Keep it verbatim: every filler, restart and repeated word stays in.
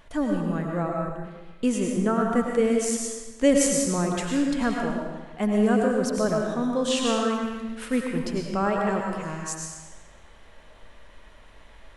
Tell me, my Robert, is it not that this, this is my true temple, and the other was but a humble shrine, frequented by outcasts?